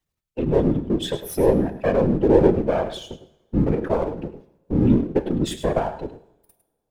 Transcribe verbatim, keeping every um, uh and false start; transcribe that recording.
Il modo di pulsazione era un tuono diverso, un ricordo, un impeto disperato.